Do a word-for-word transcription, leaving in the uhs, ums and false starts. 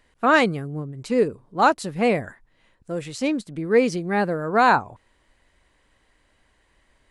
Fine young woman, too. Lots of hair, though she seems to be raising rather a row.